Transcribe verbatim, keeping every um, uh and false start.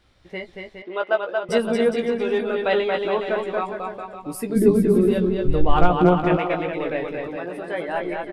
मतलब जिस वीडियो की ट्यूटोरियल में पहले मैं अपलोड कर चुका हूं उसी वीडियो की ट्यूटोरियल दोबारा अपलोड करने के लिए बोल रहे थे। मैंने सोचा यार